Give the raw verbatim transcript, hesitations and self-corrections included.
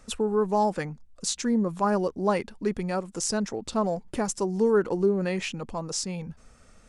were revolving. A stream of violet light leaping out of the central tunnel cast a lurid illumination upon the scene.